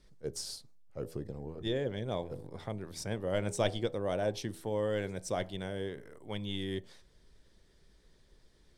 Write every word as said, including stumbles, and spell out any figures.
it's hopefully going to work. Yeah, man, oh, one hundred percent, bro. And it's like you got the right attitude for it, and it's like, you know, when you